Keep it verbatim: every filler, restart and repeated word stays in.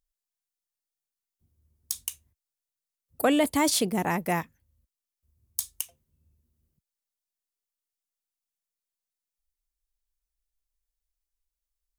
Ƙwallo ta shiga raga.